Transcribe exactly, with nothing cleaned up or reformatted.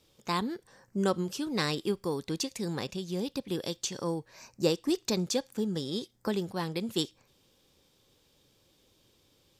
tám. Nộp khiếu nại yêu cầu Tổ chức Thương mại Thế giới W H O giải quyết tranh chấp với Mỹ có liên quan đến việc